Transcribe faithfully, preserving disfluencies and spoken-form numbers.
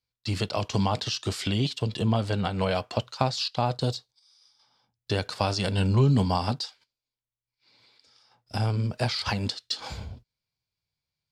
die wird automatisch gepflegt und immer wenn ein neuer Podcast startet, der quasi eine Nullnummer hat, ähm, erscheint